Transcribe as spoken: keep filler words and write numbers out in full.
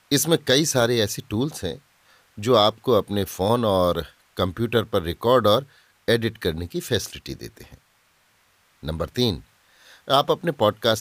اس میں کئی سارے ایسے ٹولز ہیں جو آپ کو اپنے فون اور کمپیوٹر پر ریکارڈ اور ایڈٹ کرنے کی فیسلٹی دیتے ہیں۔ نمبر تین، آپ اپنے پوڈ کاسٹ